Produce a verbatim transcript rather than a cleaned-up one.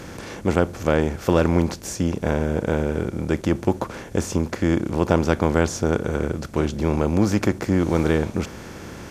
mas vai, vai falar muito de si uh, uh, daqui a pouco, assim que voltarmos à conversa uh, depois de uma música que o André nos